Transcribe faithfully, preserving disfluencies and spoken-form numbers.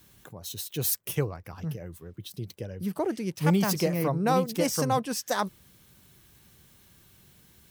Come on, just just kill that guy. Mm. Get over it. We just need to get over it. You've got to do your tap dancing. From, no, listen, from... I'll just stab.